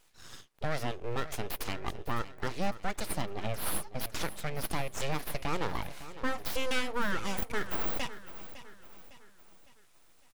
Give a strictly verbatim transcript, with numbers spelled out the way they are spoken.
It wasn't much entertainment, but I hear Bridgerton is, is capturing the stage yet again, alive. Well, do you know what? I've got